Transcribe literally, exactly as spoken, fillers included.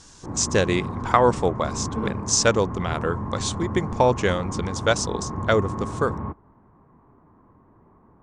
Steady and powerful west winds settled the matter by sweeping Paul Jones and his vessels out of the firth.